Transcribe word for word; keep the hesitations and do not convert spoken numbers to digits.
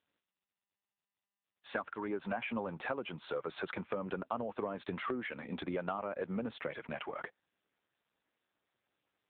South Korea's National Intelligence Service has confirmed an unauthorized intrusion into the Anara administrative network.